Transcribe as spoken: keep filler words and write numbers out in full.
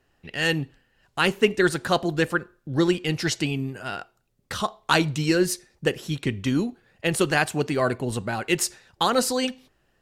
And I think there's a couple different really interesting uh, co- ideas that he could do. And so that's what the article is about. It's honestly,